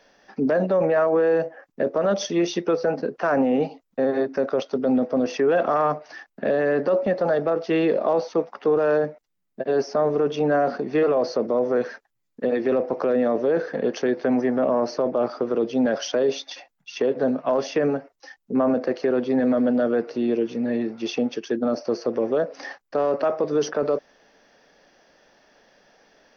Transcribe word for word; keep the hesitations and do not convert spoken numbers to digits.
będą miały ponad trzydzieści procent taniej, te koszty będą ponosiły, a dotknie to najbardziej osób, które są w rodzinach wieloosobowych, wielopokoleniowych, czyli tutaj mówimy o osobach w rodzinach sześć, siedem, osiem. Mamy takie rodziny, mamy nawet i rodziny dziesięcio czy jedenastoosobowe, to ta podwyżka do